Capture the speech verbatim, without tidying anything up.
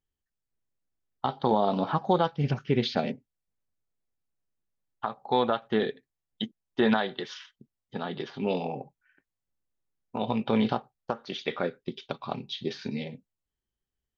あとは、あの、函館だけでしたね。函館行ってないです。行ってないです。もう、もう本当にタ、タッチして帰ってきた感じですね。